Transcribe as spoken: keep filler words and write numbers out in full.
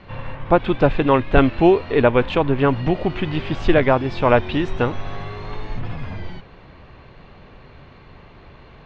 pas tout à fait dans le tempo et la voiture devient beaucoup plus difficile à garder sur la piste, hein.